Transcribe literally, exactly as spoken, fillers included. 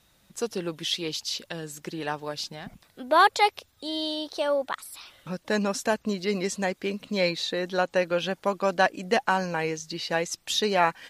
Co ty lubisz jeść z grilla właśnie? Boczek i kiełbasę. Ten ostatni dzień jest najpiękniejszy, dlatego że pogoda idealna jest dzisiaj, sprzyja